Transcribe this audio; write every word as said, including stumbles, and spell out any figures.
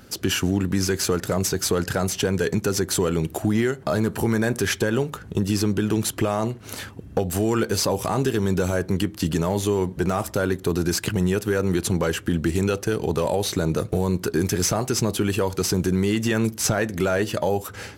bis schwul, bisexuell, transsexuell, transgender, intersexuell und queer eine prominente Stellung in diesem Bildungsplan, obwohl es auch andere Minderheiten gibt, die genauso benachteiligt oder diskriminiert werden, wie zum Beispiel Behinderte oder Ausländer. Und interessant ist natürlich auch, dass in den Medien zeitgleich auch